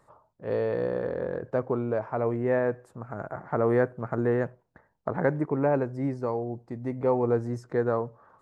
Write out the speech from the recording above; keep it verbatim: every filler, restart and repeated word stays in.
آه، تاكل حلويات مح... حلويات محلية. الحاجات دي كلها لذيذة وبتديك جو لذيذ كده.